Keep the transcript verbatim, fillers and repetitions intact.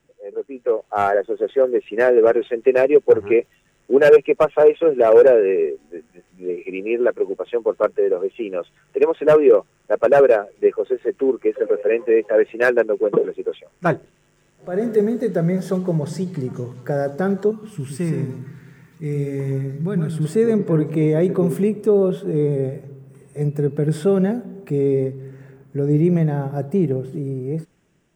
eh, repito, a la Asociación Vecinal del Barrio Centenario, porque uh-huh. una vez que pasa eso es la hora de, de, de esgrimir la preocupación por parte de los vecinos. Tenemos el audio, la palabra de José Setur, que es el referente de esta vecinal, dando cuenta de la situación. Dale. Aparentemente también son como cíclicos, cada tanto suceden. Eh, bueno, suceden porque hay conflictos eh, entre personas que lo dirimen a, a tiros y es